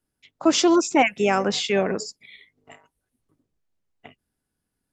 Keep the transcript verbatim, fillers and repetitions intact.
Koşullu sevgiye alışıyoruz.